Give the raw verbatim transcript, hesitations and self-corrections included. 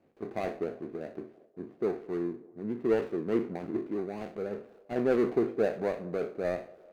the podcast is up. It's, it's still free. And you can actually make money if you want, but I, I never push that button. But uh,